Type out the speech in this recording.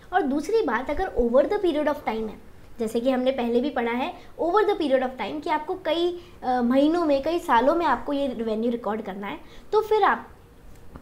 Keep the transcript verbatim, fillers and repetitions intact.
और दूसरी बात, अगर over the period of time है, जैसे कि हमने पहले भी पढ़ा है over the period of time कि आपको कई महीनों में, कई सालों में आपको ये रेवेन्यू रिकॉर्ड करना है, तो फिर आप